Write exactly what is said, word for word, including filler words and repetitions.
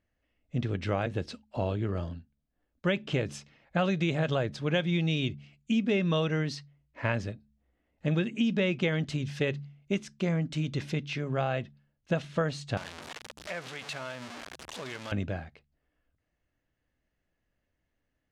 into a drive that's all your own. Brake kits, L E D headlights, whatever you need, eBay Motors has it. And with eBay Guaranteed Fit, it's guaranteed to fit your ride the first time, every time, or your money back.